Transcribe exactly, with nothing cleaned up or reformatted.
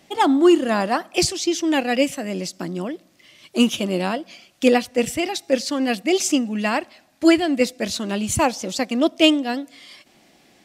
Era muy rara, eso sí es una rareza del español en general, que las terceras personas del singular puedan despersonalizarse, o sea, que no tengan